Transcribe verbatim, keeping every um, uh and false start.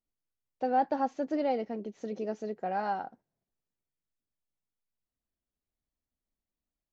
多分あとはっさつぐらいで完結する気がするから、